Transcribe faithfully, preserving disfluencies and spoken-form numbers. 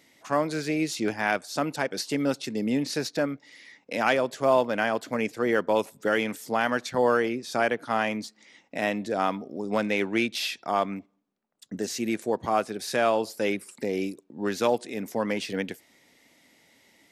Crohn's disease, you have some type of stimulus to the immune system. I L twelve and I L twenty-three are both very inflammatory cytokines, and um, when they reach um, the C D four positive cells, they, they result in formation of interferon.